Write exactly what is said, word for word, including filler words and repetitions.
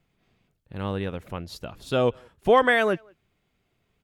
and all the other fun stuff. So for Maryland,